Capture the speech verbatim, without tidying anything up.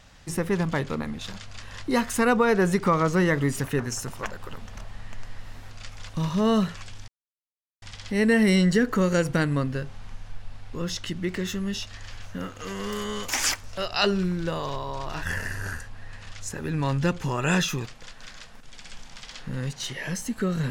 سفید هم پیدا نمیشه. یک سره باید از این کاغذها یک روی سفید استفاده کنم. آها اینه اینجا کاغذ بند مانده. باش که بکشمش. الله سبیل مانده پاره شد. چی هستی کاغذ؟